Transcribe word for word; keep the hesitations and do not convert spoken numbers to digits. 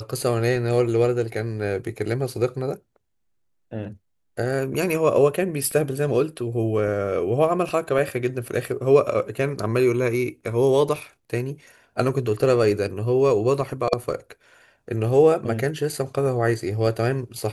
القصة الأولانية إن هو الولد اللي كان بيكلمها صديقنا ده. مم. آه يعني هو هو كان بيستهبل زي ما قلت، وهو وهو عمل حركة بايخة جدا في الآخر. هو كان عمال يقول لها إيه، هو واضح تاني. أنا كنت قلت لها بقى إيه ده، إن هو وواضح، أحب أعرف رأيك، إن هو ما مم. كانش لسه مقرر هو عايز إيه. هو تمام، صح،